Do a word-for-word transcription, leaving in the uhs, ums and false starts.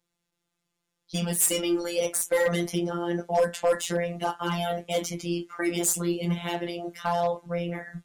He was seemingly experimenting on or torturing the Ion entity previously inhabiting Kyle Rayner.